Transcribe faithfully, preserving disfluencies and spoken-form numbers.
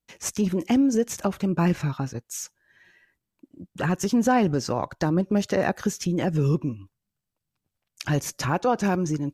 Steven M. sitzt auf dem Beifahrersitz. Er hat sich ein Seil besorgt. Damit möchte er Christine erwürgen. Als Tatort haben sie den